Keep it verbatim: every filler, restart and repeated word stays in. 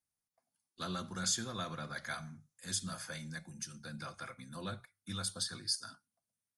L'elaboració de l'arbre de camp és una feina conjunta entre el terminòleg i l'especialista.